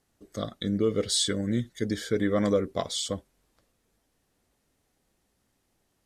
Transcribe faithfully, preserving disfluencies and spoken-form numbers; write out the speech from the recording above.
tradotta in due versioni che differivano dal passo.